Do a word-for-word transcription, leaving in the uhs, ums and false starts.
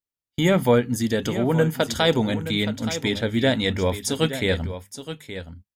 Hier wollten sie der drohenden Vertreibung entgehen und später wieder in ihr Dorf zurückkehren.